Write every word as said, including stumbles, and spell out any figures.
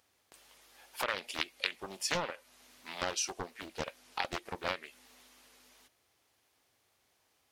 Franky è in punizione, ma il suo computer ha dei problemi.